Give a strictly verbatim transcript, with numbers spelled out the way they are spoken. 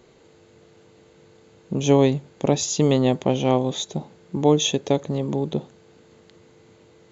джой прости меня пожалуйста больше так не буду